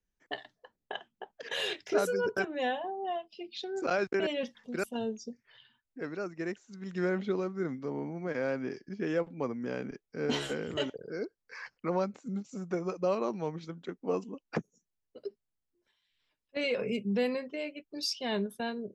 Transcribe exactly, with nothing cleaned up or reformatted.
Sadece Kızmadım ya. Yani fikrimi sadece belirttim biraz sadece. ya biraz gereksiz bilgi vermiş olabilirim, tamam, ama yani şey yapmadım yani. Ee, böyle e, romantizmsiz de da- davranmamıştım çok fazla. Hey, Venedik'e gitmişken sen